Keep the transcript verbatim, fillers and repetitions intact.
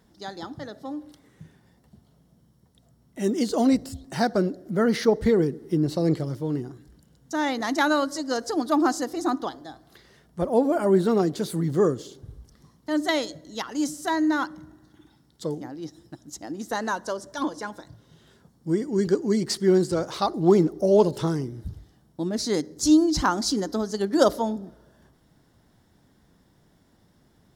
比较凉快的风。And it's only happened very short period in Southern California. 在南加州这个这种状况是非常短的。But over Arizona, it just reversed. 但是在亚利桑那州，亚利亚利桑那州刚好相反。We we we experience the hot wind all the time. 我们是经常性的都是这个热风。